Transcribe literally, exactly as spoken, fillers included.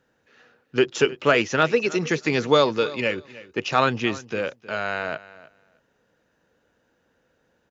that took place. And I think it's interesting as well that, you know, the challenges that uh,